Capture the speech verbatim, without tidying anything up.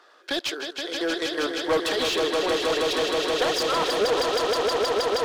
pitchers in your, in your rotation. That's not